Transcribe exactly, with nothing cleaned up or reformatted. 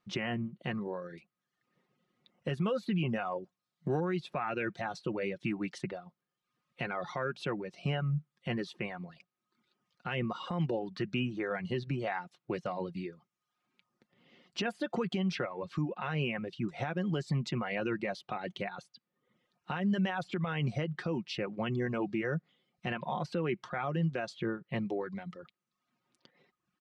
Jen and Rory. As most of you know, Rory's father passed away a few weeks ago, and our hearts are with him and his family. I am humbled to be here on his behalf with all of you. Just a quick intro of who I am if you haven't listened to my other guest podcast. I'm the mastermind head coach at One Year No Beer, and I'm also a proud investor and board member.